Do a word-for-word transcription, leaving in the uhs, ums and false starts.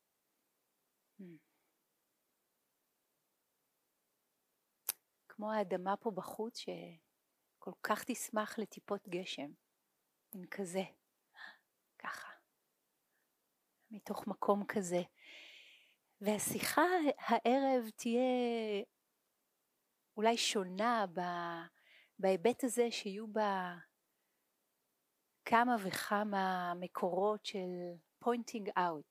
כמו האדמה פה בחוץ שכל כך תשמח לטיפות גשם, עם כזה, ככה, מתוך מקום כזה. והשיחה הערב תהיה אולי שונה בהיבט הזה שיהיו בה כמה וכמה מקורות של pointing out,